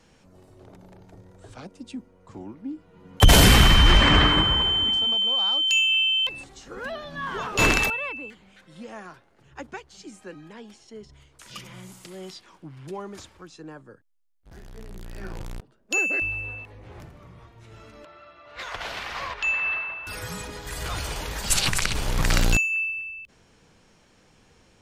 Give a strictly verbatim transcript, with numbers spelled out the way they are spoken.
What did you call me? Big summer blowout? It's true love! Would it be? Yeah. I bet she's the nicest, gentlest, warmest person ever. I've been impaled.